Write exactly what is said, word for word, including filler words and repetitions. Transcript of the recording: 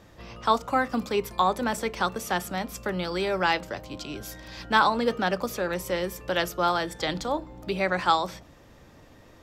Health Corps completes all domestic health assessments for newly arrived refugees, not only with medical services, but as well as dental, behavioral health,